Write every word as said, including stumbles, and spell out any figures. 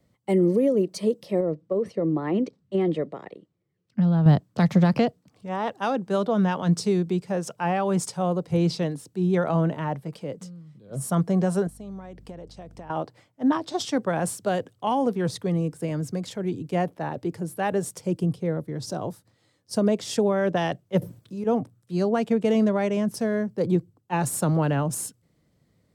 and really take care of both your mind and your body. I love it. Doctor Duckett? Yeah, I would build on that one too, because I always tell the patients, be your own advocate. Mm. Yeah. If something doesn't seem right, get it checked out. And not just your breasts, but all of your screening exams. Make sure that you get that, because that is taking care of yourself. So make sure that if you don't feel like you're getting the right answer, that you ask someone else.